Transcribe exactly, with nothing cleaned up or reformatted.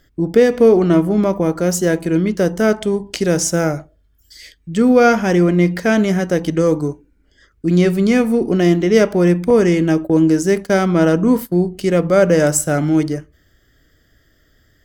Upepo unavuma kwa kasi ya kilomita tatu kila saa. Jua halionekani hata kidogo. Unyevunyevu unaendelea polepole na kuongezeka maradufu kila baada ya saa moja.